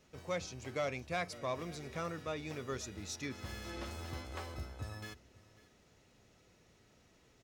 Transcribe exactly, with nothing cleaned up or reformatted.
Of questions regarding tax problems encountered by university students.